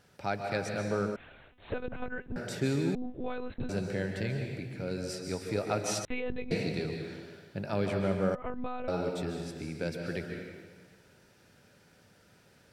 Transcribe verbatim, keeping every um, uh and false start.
podcast number seven hundred two, Wirelessness and Parenting, because you'll feel outstanding if you do. And always remember our motto, which is the best predictor.